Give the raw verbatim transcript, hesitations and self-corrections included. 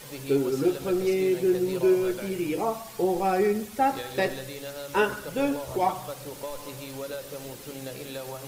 que le premier de nous deux qui lira aura une tapette. Un, deux, trois.